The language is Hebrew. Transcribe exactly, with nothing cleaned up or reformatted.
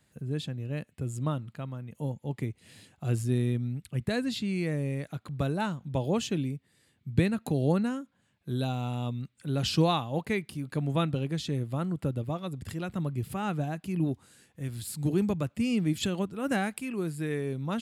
זה שאני אראה את הזמן, כמה אני, או, אוקיי. אז אה, הייתה איזושהי אה, הקבלה בראש שלי, בין הקורונה לשואה, אוקיי? כי כמובן ברגע שהבנו את הדבר הזה, בתחילת המגפה, והיה כאילו סגורים בבתים, ואי אפשר לראות, לא יודע, היה כאילו איזה משהו,